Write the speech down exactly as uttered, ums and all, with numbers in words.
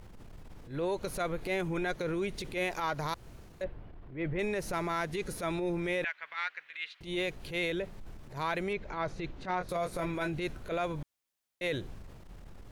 लोक सभकेँ हुनक रुचिकेँ आधार विभिन्न सामाजिक समूहमे रखबाक दृष्टिए खेल, धार्मिक आ शिक्षा सँ संबंधित क्लब बनाओल गेल।